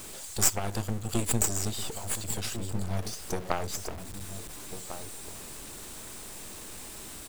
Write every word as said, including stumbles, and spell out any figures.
Des Weiteren beriefen sie sich auf die Verschwiegenheit der Beichte.